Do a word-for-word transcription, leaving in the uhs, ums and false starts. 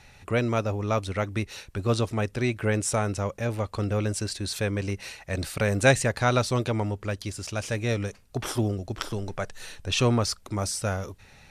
grandmother who loves rugby because of my three grandsons. However, condolences to his family and friends. Ay siyakhala sonke mamuplakisi silahlekelwe kubhlungu kubhlungu, but the show must must uh,